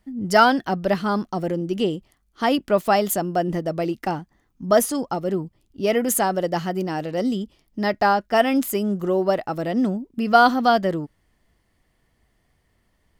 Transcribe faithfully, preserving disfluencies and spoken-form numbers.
John Abraham ಅವರೊಂದಿಗೆ high profile ಸಂಬಂಧದ ಬಳಿಕ ಬಸು ಅವರು ಎರಡು ಸಾವಿರದ ಹದಿನಾರರಲ್ಲಿ ನಟ ಕರಣ್ ಸಿಂಗ್ ಗ್ರೋವರ್ ಅವರನ್ನು ವಿವಾಹವಾದರು.